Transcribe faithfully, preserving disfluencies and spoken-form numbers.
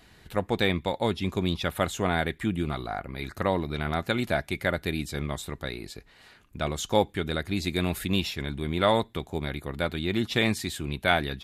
troppo tempo, oggi incomincia a far suonare più di un allarme, il crollo della natalità che caratterizza il nostro paese. Dallo scoppio della crisi che non finisce nel duemilaotto, come ha ricordato ieri il Censis, un'Italia